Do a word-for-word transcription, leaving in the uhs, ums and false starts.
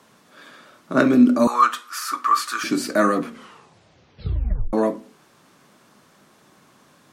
I'm an old, superstitious Arab. Or a